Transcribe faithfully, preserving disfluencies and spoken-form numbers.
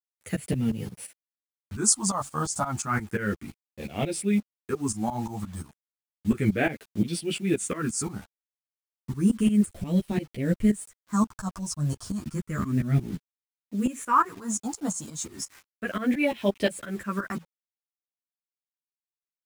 Testimonials. This was our first time trying therapy, and honestly, it was long overdue. Looking back, we just wish we had started sooner. Regain's qualified therapists help couples when they can't get there on their own. We thought it was intimacy issues, but Andrea helped us uncover a